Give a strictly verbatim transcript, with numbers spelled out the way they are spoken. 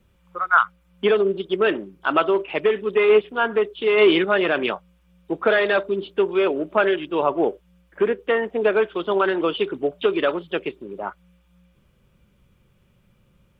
그러나 이런 움직임은 아마도 개별 부대의 순환 배치의 일환이라며 우크라이나 군 지도부의 오판을 유도하고 그릇된 생각을 조성하는 것이 그 목적이라고 지적했습니다.